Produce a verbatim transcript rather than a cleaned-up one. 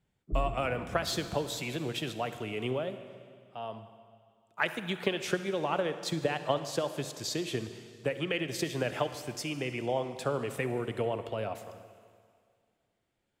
uh, an impressive postseason, which is likely anyway, um, I think you can attribute a lot of it to that unselfish decision, that he made a decision that helps the team maybe long term if they were to go on a playoff run.